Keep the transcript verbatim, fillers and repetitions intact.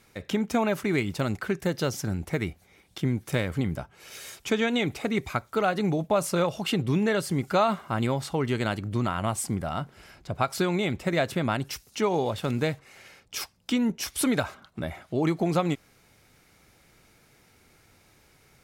네, 김태훈의 프리웨이. 저는 클테짜 쓰는 테디 김태훈입니다. 최지현님, 테디 밖을 아직 못 봤어요. 혹시 눈 내렸습니까? 아니요, 서울 지역엔 아직 눈 안 왔습니다. 자, 박소영님, 테디 아침에 많이 춥죠 하셨는데 춥긴 춥습니다. 네, 오육공삼님.